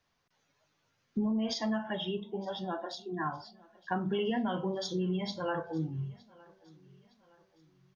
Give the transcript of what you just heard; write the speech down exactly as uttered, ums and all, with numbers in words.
Només s'han afegit unes notes finals, que amplien algunes línies de l'argument.